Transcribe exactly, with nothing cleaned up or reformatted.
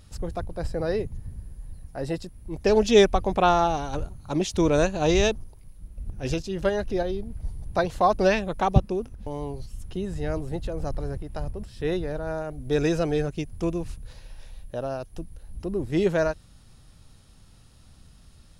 as coisas estão acontecendo aí, a gente não tem um dinheiro para comprar a, a mistura, né? Aí a gente vem aqui, aí tá em falta, né? Acaba tudo. Uns quinze anos, vinte anos atrás aqui tava tudo cheio, era beleza mesmo aqui, tudo era tudo, tudo vivo, era